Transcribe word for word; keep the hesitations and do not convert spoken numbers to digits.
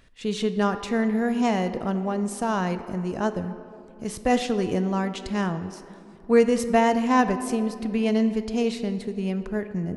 She should not turn her head on one side and the other, especially in large towns, where this bad habit seems to be an invitation to the impertinent.